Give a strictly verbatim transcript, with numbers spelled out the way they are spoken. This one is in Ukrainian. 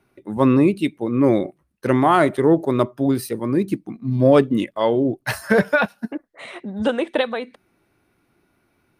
вони, типу, ну, тримають руку на пульсі, вони, типу, модні, ау. До них треба йти.